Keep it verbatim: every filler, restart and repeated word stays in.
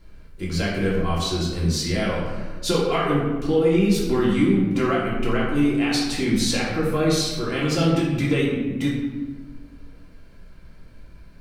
executive offices in Seattle. So our employees, were you direct, directly asked to sacrifice for Amazon? Do, do they do